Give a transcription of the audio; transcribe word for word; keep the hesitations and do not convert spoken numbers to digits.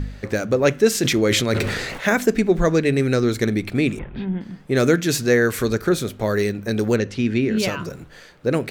like that. But like this situation, like half the people probably didn't even know there was going to be comedians. Mm-hmm. You know, they're just there for the Christmas party and, and to win a T V or yeah. something. They don't